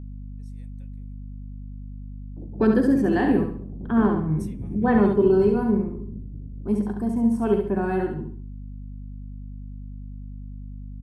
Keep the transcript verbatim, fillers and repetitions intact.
¿Cuánto es el salario? Ah, Sí, más o menos. bueno, te lo digo en, es- acá es en soles, pero a ver,